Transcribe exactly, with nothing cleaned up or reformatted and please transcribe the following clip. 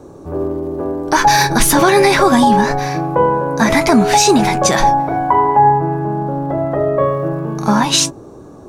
あ、触らない方がいいわ。あなたも不死になっちゃう。愛し